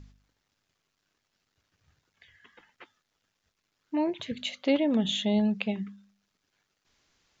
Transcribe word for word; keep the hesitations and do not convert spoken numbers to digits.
мультик четыре машинки